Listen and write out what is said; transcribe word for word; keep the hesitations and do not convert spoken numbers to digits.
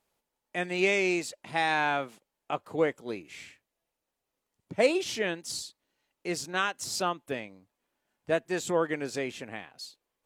and the A's have a quick leash. Patience is not something that this organization has.